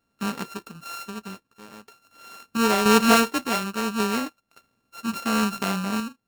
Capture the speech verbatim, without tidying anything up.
I don't know if you can see that good. Anyway, we have the dangle here. Some signs down there.